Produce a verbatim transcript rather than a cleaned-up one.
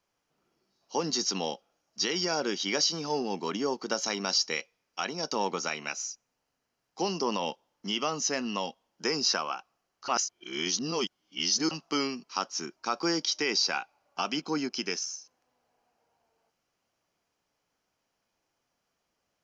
本日も ジェイアール 東日本をご利用くださいましてありがとうございます。今度のにばん線の電車は、かすうのいじゅっぷん発各駅停車、我孫子行きです。